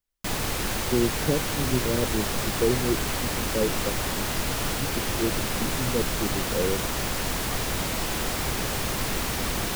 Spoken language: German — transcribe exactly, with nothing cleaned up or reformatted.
So Kosten gratis, die Bäume diesen Beitrag. Diese Quote sieht unnatürlich aus.